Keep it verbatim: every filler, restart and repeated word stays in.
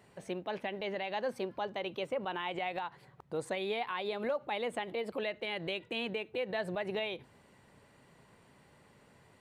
Simple sentence रहेगा तो simple तरीके से बनाया जाएगा। तो सही है। आइए हम लोग पहले सेंटेंस को लेते हैं। देखते ही देखते दस बज गए।